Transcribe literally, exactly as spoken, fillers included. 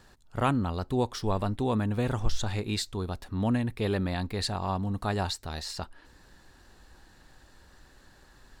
Rannalla tuoksuavan tuomen verhossa he istuivat monen kelmeän kesäaamun kajastaessa.